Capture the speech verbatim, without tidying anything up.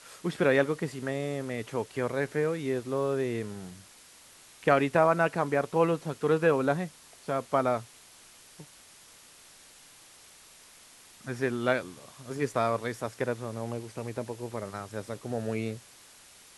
Uy, pero hay algo que sí me, me choqueó re feo y es lo de mm, que ahorita van a cambiar todos los actores de doblaje. O sea, para... Es el, la, así está re está asqueroso, no me gusta a mí tampoco para nada. O sea, están como muy...